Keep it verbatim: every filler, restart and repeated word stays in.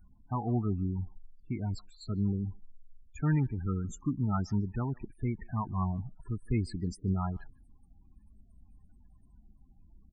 "How old are you?" he asked suddenly, turning to her and scrutinizing the delicate faint outline of her face against the night.